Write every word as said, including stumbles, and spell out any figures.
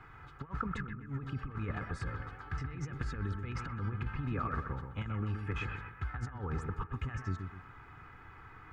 Welcome to a new Wikipedia episode. Today's episode is based on the Wikipedia article, Anna Lee Fisher. As always, the podcast is...